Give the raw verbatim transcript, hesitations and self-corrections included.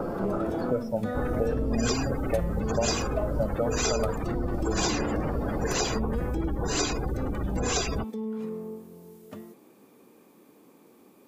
soixante-treize, cinquante, ça marche.